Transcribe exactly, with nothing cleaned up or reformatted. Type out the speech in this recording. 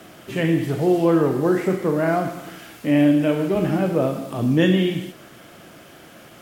Change the whole order of worship around, and uh, we're going to have a, a mini